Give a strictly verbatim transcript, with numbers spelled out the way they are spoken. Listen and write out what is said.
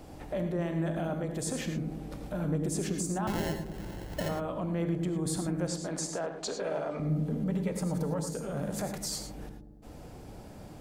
and then uh, make decision, uh, make decisions now uh, on maybe do some investments that um, mitigate some of the worst uh, effects.